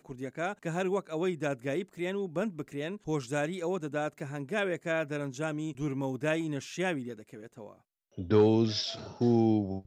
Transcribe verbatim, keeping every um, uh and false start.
کوردیەکە کە هەر وەک ئەوەی دادگایی بکرێن و بند بکرێن هۆشداری ئەوە دەدات کە هەنگاوێکە دەرەنجامی دوورمەودای نەشیاوی لێ دەکەوێتەوە. Those who